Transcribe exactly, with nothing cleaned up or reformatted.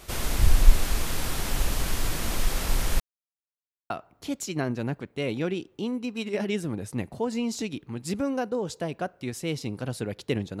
ケチなんじゃなくて、よりインディビデュアリズムですね、個人主義、もう自分がどうしたいかっていう精神からそれは来てるんじゃない